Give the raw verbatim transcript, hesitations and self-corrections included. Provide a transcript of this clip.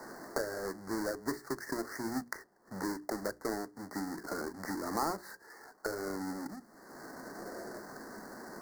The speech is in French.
euh, de la destruction physique des combattants du, euh, du Hamas. Euh,